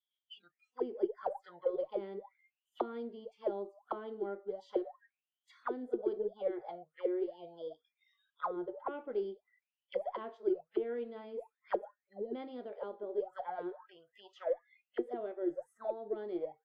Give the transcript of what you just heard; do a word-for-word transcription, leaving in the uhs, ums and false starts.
Completely custom built again. Fine details, fine workmanship, tons of wood in here, and very unique. Uh, the property is actually very nice, has many other outbuildings that are not being featured. This, however, is a small run-in